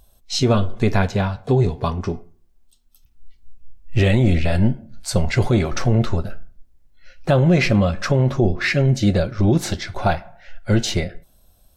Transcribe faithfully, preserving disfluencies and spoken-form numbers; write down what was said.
希望对大家都有帮助。人与人总是会有冲突的，但为什么冲突升级得如此之快，而且